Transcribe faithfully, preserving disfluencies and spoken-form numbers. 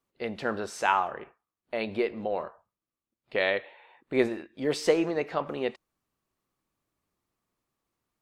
in terms of salary and get more, okay? Because you're saving the company a